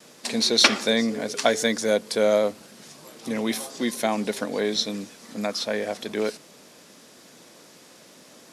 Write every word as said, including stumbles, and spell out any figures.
Consistent thing. I, th- I think that uh, you know we've we've found different ways, and, and that's how you have to do it.